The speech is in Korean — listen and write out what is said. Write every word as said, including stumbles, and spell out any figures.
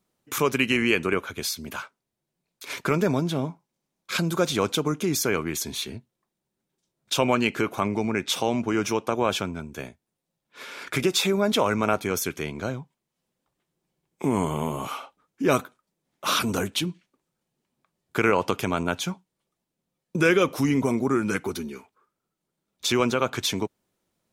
풀어드리기 위해 노력하겠습니다. 그런데 먼저 한두 가지 여쭤볼 게 있어요, 윌슨 씨. 점원이 그 광고문을 처음 보여주었다고 하셨는데 그게 채용한 지 얼마나 되었을 때인가요? 어, 약 한 달쯤? 그를 어떻게 만났죠? 내가 구인 광고를 냈거든요. 지원자가 그 친구